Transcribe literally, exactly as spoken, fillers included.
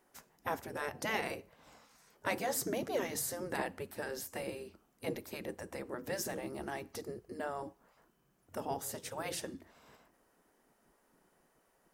after that day. I guess maybe I assumed that because they indicated that they were visiting and I didn't know the whole situation.